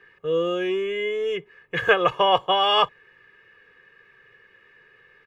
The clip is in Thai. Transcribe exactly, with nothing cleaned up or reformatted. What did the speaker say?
เฮ้ยอย่ารอ